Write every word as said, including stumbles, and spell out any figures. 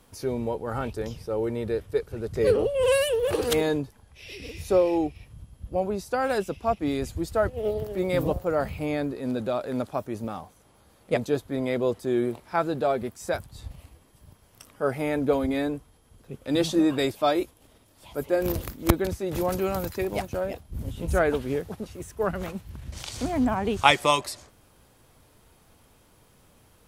consume what we're hunting, so we need it fit for the table. And so when we start as a puppy is we start being able to put our hand in the do- in the puppy's mouth. Yep. And just being able to have the dog accept her hand going in. Initially they fight, but then you're going to see, do you want to do it on the table yeah, and try yeah. it? You can try it over here. When she's squirming. Come here, naughty. Hi, folks.